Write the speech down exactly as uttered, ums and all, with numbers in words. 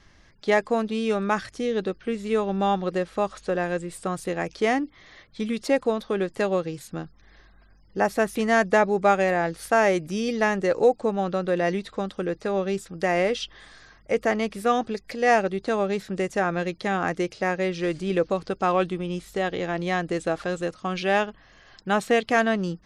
qui a conduit au martyre de plusieurs membres des forces de la résistance irakienne qui luttaient contre le terrorisme. L'assassinat d'Abu Bakr al-Saedi, l'un des hauts commandants de la lutte contre le terrorisme Daesh, est un exemple clair du terrorisme d'État américain, a déclaré jeudi le porte-parole du ministère iranien des Affaires étrangères, Nasser Kanani.